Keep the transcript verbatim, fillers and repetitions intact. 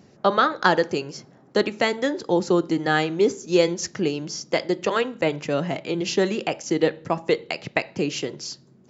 Among other things, the defendants also deny Miz Yen's claims that the joint venture had initially exceeded profit expectations.